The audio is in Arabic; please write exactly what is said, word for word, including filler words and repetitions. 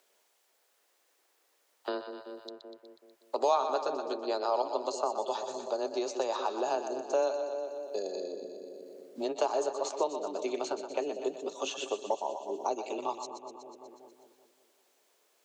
مم. موضوع عامة بن- يعني هرمضان بس على موضوع حتة البنات دي يا اسطى، هي حلها ان انت آه، ان انت عايزك اصلا لما تيجي مثلا تتكلم بنت ما تخشش في ارتباط على طول، عادي كلمها